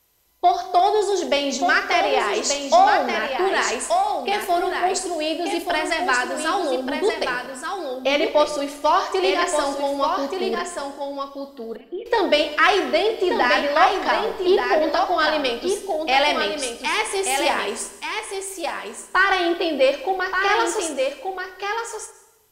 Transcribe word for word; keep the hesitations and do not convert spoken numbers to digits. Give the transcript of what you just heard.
por todos os bens por materiais, os bens ou, materiais naturais, ou que naturais foram construídos que e foram preservados, ao longo, preservados ao longo do tempo. Ele possui forte ligação, possui com, uma forte ligação com uma cultura e também a identidade também local a identidade e conta local, com alimentos, conta elementos, com alimentos essenciais, essenciais para entender como aquela, entender como aquela sociedade